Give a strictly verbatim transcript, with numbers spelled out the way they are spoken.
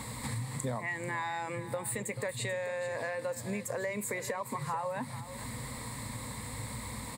Ja. En uh, dan vind ik dat je uh, dat niet alleen voor jezelf mag houden.